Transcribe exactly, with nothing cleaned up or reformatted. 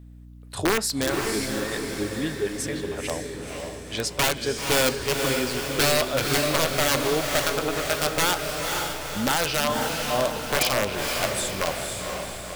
Trois semaines que je mets de l'huile de ricin sur ma jambe. J'espère que vous êtes euh, prêts pour les résultats. Roulement tambour. Ma jambe n'a pas changé. Absolument.